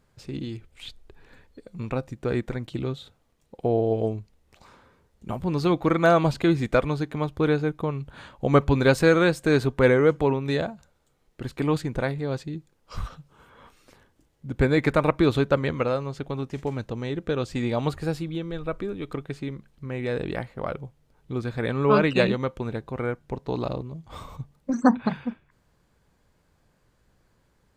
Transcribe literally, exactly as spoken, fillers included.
Sí, un ratito ahí tranquilos. O... No, pues no se me ocurre nada más que visitar, no sé qué más podría hacer con... O me pondría a ser este superhéroe por un día, pero es que luego sin traje o así. Depende de qué tan rápido soy también, ¿verdad? No sé cuánto tiempo me tome ir, pero si digamos que es así bien, bien rápido, yo creo que sí me iría de viaje o algo. Los dejaría en un lugar y Ok. ya yo me pondría a correr por todos lados, ¿no?